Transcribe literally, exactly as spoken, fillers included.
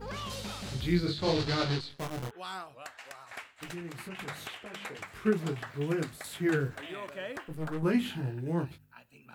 And Jesus called God his Father. Wow. Wow. We're getting such a special, privileged glimpse here. Are you okay? Of the relational warmth